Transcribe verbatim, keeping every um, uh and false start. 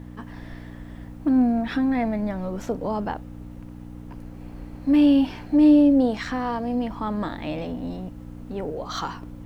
มันข้างในมันยังรู้สึกว่าแบบไม่ไม่มีค่าไม่มีความหมายอะไรอย่างนี้อยู่อะค่ะ